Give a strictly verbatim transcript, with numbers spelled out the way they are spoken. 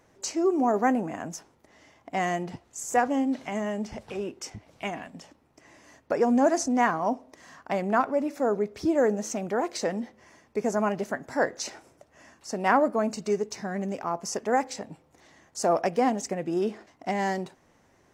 two more running mans, and seven and eight and. But you'll notice now I am not ready for a repeater in the same direction because I'm on a different perch. So now we're going to do the turn in the opposite direction. So again, it's going to be and